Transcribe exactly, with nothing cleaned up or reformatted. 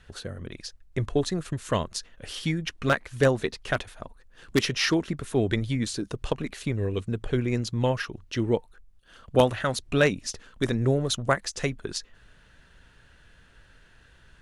ceremonies, importing from France a huge black velvet catafalque, which had shortly before been used at the public funeral of Napoleon's Marshal Duroc, while the house blazed with enormous wax tapers.